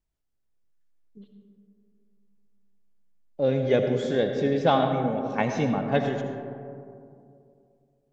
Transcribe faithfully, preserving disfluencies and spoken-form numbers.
嗯，也不是，其实像那种韩信嘛，他是